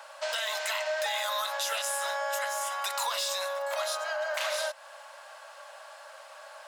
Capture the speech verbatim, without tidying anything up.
undressing. The question, question, question.